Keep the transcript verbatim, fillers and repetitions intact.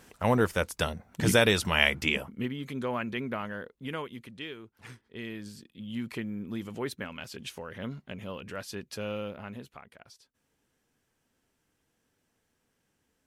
I wonder if that's done, because that is my idea. Maybe you can go on Ding Donger. You know what you could do is you can leave a voicemail message for him, and he'll address it uh, on his podcast.